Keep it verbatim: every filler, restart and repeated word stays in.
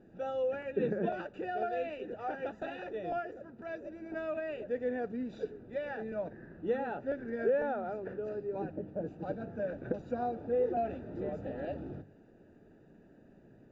Fellow witness, Bob Hillary! Zach Morris for president in oh eight! They can have these. Yeah. You know. Yeah. Yeah. yeah. I don't have no idea what. I got the solid pay loading. You want that, right?